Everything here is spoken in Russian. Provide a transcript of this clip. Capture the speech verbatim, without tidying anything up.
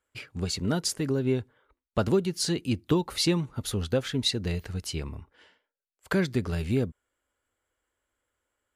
В восемнадцатой главе подводится итог всем обсуждавшимся до этого темам. В каждой главе